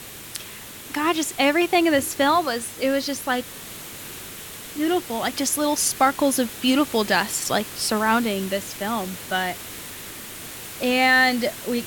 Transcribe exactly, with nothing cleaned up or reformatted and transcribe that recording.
God, just everything in this film was, it was just like beautiful, like just little sparkles of beautiful dust like surrounding this film. But and we